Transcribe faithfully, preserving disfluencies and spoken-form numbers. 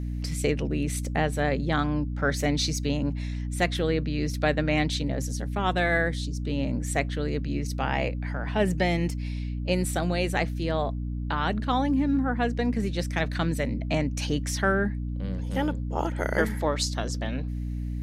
to say the least. As a young person, she's being sexually abused by the man she knows as her father. She's being sexually abused by her husband. In some ways, I feel odd calling him her husband because he just kind of comes in and takes her. Mm-hmm. He kind of bought her. Her forced husband.